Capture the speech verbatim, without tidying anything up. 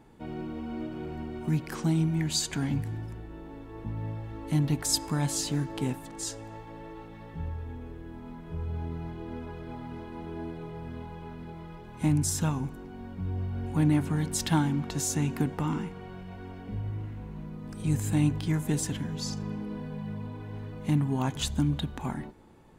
Reclaim your strength and express your gifts. And so, whenever it's time to say goodbye, you thank your visitors and watch them depart.